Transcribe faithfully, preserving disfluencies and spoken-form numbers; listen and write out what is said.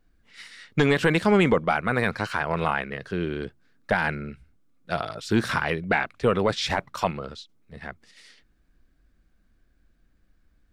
หนึ่งในเทรนด์ที่เข้ามามีบทบาทมากในการค้าขายออนไลน์เนี่ยคือการซื้อขายแบบที่เราเรียกว่า chat commerce นะครับ